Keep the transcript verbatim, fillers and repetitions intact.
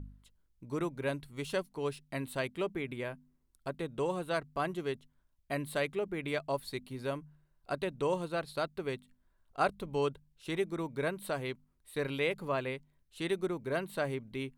Guru Granth ਵਿਸ਼ਵਕੋਸ਼ encyclopedia ਅਤੇ ਦੋ ਹਜ਼ਾਰ ਪੰਜ ਵਿੱਚ ਐਨਸਾਈਕਲੋਪੀਡੀਆ ਆਫ ਸਿੱਖਇਜ਼ਮ ਅਤੇ ਦੋ ਹਜ਼ਾਰ ਸੱਤ ਵਿੱਚ ਅਰਥਬੋਧ ਸ੍ਰੀ ਗੁਰੂ ਗ੍ਰੰਥ ਸਾਹਿਬ ਸਿਰਲੇਖ ਵਾਲੇ ਸ੍ਰੀ ਗੁਰੂ ਗ੍ਰੰਥ ਸਾਹਿਬ ਦੀ